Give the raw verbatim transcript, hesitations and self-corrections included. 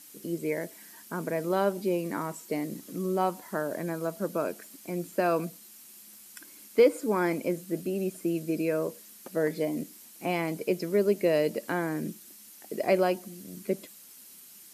easier. Uh, but I love Jane Austen, love her, and I love her books. And so this one is the B B C video version, and it's really good. Um, I like the